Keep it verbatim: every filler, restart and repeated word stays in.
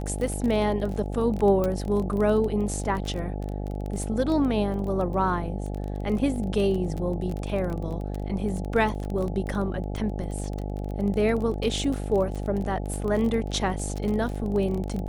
This man of the faubourgs will grow in stature. This little man will arise, and his gaze will be terrible, and his breath will become a tempest, and there will issue forth from that slender chest enough wind to